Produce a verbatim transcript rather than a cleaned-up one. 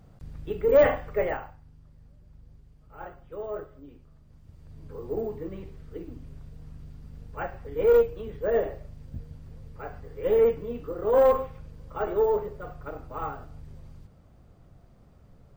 и грецкая. Картежник, блудный сын, последний же, последний грош корежится в карман.